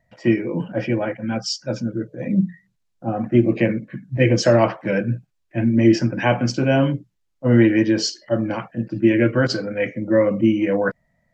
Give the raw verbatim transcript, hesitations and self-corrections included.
too, I feel like, and that's that's another thing. Um, people can they can start off good, and maybe something happens to them, or maybe they just are not meant to be a good person, and they can grow and be a worse